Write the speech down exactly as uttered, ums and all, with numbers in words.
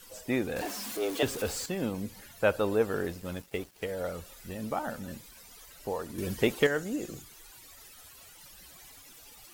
let's do this. You just assume that the liver is going to take care of the environment for you and take care of you.